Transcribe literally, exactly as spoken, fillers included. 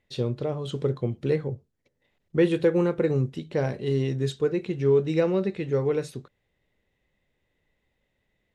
sea un trabajo súper complejo. Ve, yo te hago una preguntita. Eh, después de que yo, digamos de que yo hago la estucada,